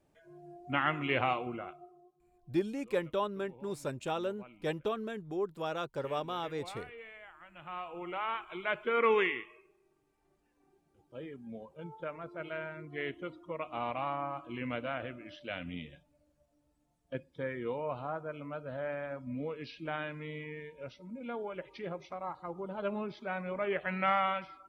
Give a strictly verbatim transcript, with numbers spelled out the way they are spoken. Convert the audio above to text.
नअम लिहाउला। દિલ્હી કેન્ટોનમેન્ટનું સંચાલન કેન્ટોનમેન્ટ બોર્ડ દ્વારા કરવામાં આવે છે. أنت مثلا جاي تذكر آراء لمذاهب إسلامية أنت يو هذا المذهب مو إسلامي من الأول احكيها بصراحة وقول هذا مو إسلامي وريح الناس.